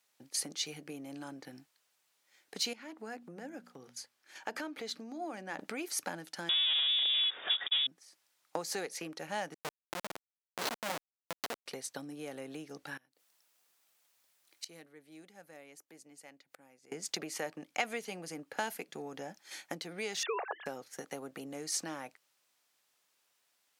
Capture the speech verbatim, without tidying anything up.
since she had been in London. But she had worked miracles, accomplished more in that brief span of time. Or so it seemed to her, the checklist on the yellow legal pad. She had reviewed her various business enterprises to be certain everything was in perfect order and to reassure herself that there would be no snag.